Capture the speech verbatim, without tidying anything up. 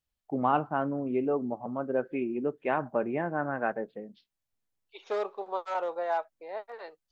कुमार सानू, ये लोग, मोहम्मद रफी, ये लोग क्या बढ़िया गाना गाते थे। किशोर कुमार हो गए आपके हैं।